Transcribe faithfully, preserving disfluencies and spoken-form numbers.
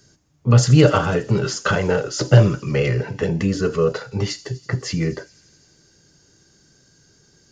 Was wir erhalten, ist keine Spam-Mail, denn diese wird nicht gezielt